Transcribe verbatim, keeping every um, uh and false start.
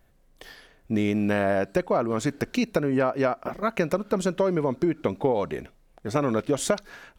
niin tekoäly on sitten kiittänyt ja, ja rakentanut tämmöisen toimivan Python-koodin ja sanonut, että jos sä